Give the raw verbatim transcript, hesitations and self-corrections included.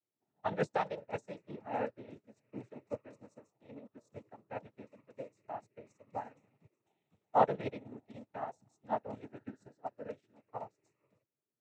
Understanding S A P R P is crucial for businesses aiming to stay competitive in today's fast-paced environment. Automating routine tasks not only reduces operational costs,